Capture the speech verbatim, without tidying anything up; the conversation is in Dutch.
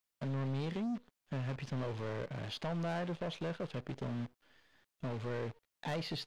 een normering? Uh, heb je het dan over uh, standaarden vastleggen? Of heb je het dan over eisen